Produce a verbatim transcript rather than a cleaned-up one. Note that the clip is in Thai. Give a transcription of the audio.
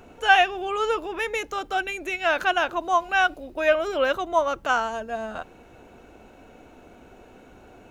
ใจกูรู้สึกกูไม่มีตัวตนจริงๆอ่ะขนาดเขามองหน้ากูกูยังรู้สึกเลยเขามองอากาศอ่ะ